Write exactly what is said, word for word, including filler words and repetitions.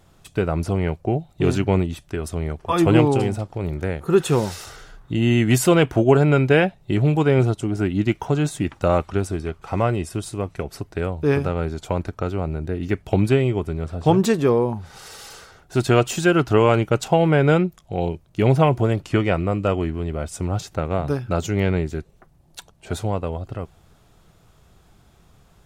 이십 대 남성이었고 예. 여직원은 이십 대 여성이었고 아이고. 전형적인 사건인데 그렇죠. 이 윗선에 보고를 했는데 이 홍보대행사 쪽에서 일이 커질 수 있다. 그래서 이제 가만히 있을 수밖에 없었대요. 네. 그러다가 이제 저한테까지 왔는데 이게 범죄 행위거든요, 사실. 범죄죠. 그래서 제가 취재를 들어가니까 처음에는 어, 영상을 보낸 기억이 안 난다고 이분이 말씀을 하시다가 네. 나중에는 이제 죄송하다고 하더라고요.